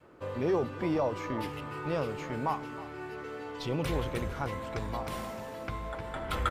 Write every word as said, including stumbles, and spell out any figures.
没有必要去那样的去骂。节目做的是给你看的，是给你骂的。